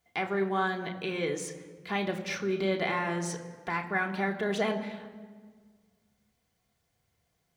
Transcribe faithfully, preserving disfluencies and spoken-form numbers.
everyone is kind of treated as background characters. And